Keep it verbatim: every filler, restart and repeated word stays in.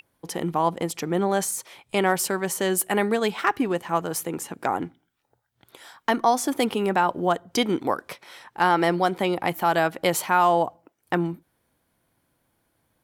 to involve instrumentalists in our services, and I'm really happy with how those things have gone. I'm also thinking about what didn't work. Um, and one thing I thought of is how I'm